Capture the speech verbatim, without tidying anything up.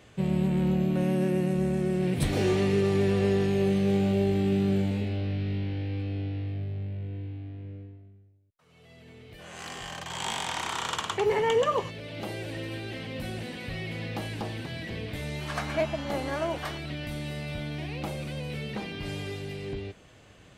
เป็นอะไรลูกไม่เป็นไรนะลูก